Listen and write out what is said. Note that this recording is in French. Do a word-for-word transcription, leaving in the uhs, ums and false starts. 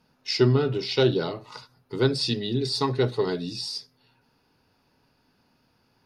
Chemin de Chaillard, vingt-six mille cent quatre-vingt-dix